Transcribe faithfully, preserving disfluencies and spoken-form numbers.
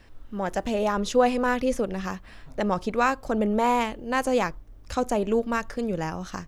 หมอจะพยายามช่วยให้มากที่สุดนะคะแต่หมอคิดว่าคนเป็นแม่น่าจะอยากเข้าใจลูกมากขึ้นอยู่แล้วค่ะ